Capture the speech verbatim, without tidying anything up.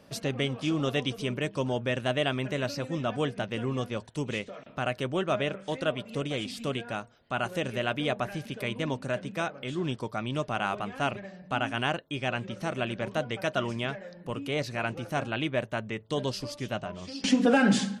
este veintiuno de diciembre como verdaderamente la segunda vuelta del uno de octubre, para que vuelva a haber otra victoria histórica, para hacer de la vía pacífica y democrática el único camino para avanzar, para ganar y garantizar la libertad de Cataluña, porque es garantizar la libertad de todos sus ciudadanos.